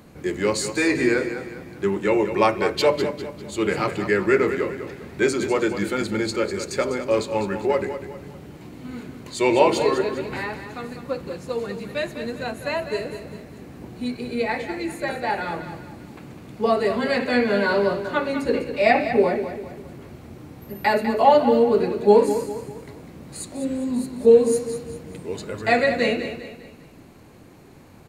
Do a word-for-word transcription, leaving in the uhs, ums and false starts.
If y'all stay here, y'all will block that chopping, so they have to get rid of y'all. This is what the defense minister is telling us on recording. So long story. Let me ask something quickly. So when defense minister said this, he, he actually said that, um, well, the one hundred thirty million dollars were coming to the airport, as we all know, with the ghost schools, ghosts, everything. everything.